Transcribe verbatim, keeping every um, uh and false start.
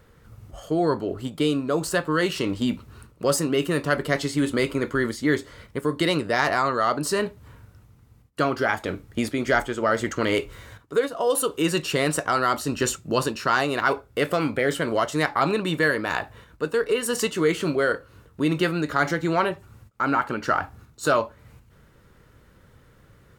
horrible. He gained no separation. He wasn't making the type of catches he was making the previous years. If we're getting that Allen Robinson, don't draft him. He's being drafted as a wide receiver twenty-eight. But there's also is a chance that Allen Robinson just wasn't trying, and I, if I'm a Bears fan watching that, I'm going to be very mad. But there is a situation where we didn't give him the contract he wanted. I'm not going to try. So